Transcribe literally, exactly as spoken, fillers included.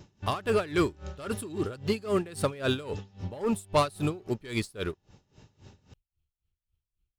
ఆటగాళ్లు తరచూ రద్దీగా ఉండే సమయాల్లో బౌన్స్ పాస్ను ఉపయోగిస్తారు.